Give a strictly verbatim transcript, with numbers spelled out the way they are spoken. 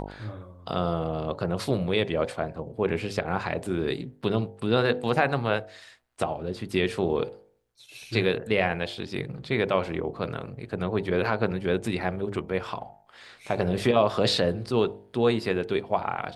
呃，可能父母也比较传统，或者是想让孩子不能不能不太那么早的去接触这个是，恋爱的事情，这个倒是有可能，也可能会觉得他可能觉得自己还没有准备好，他可能需要和神做多一些的对话啊